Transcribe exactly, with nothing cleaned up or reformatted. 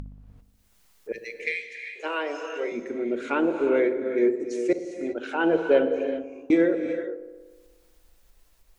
Then there came a time where you can be mechanech, where it's fit to be mechanech them here.